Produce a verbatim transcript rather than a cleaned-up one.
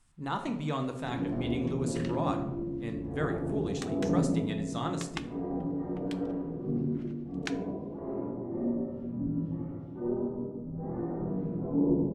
Nothing beyond the fact of meeting Louis abroad, and very foolishly trusting in his honesty.